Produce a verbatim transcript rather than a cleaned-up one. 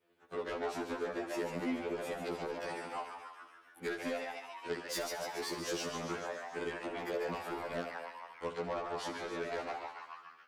Programa su referencia en mil novecientos noventa y uno. Grecia rechaza que se use su nombre de República de Macedonia por tomar por su territorio.